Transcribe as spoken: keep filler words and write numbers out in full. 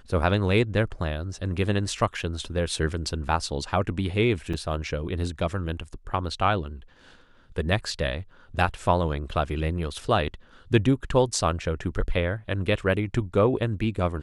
So having laid their plans and given instructions to their servants and vassals how to behave to Sancho in his government of the promised island, the next day, that following Clavileño's flight, the Duke told Sancho to prepare and get ready to go and be governor